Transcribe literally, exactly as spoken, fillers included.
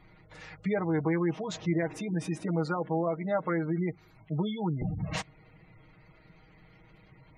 Первые боевые пуски реактивной системы залпового огня произвели в июне.